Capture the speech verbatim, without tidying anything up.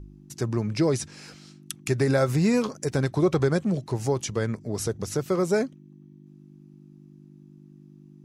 בלום ג'ויס, כדי להבהיר את הנקודות הבאמת מורכבות שבהן הוא עוסק בספר הזה.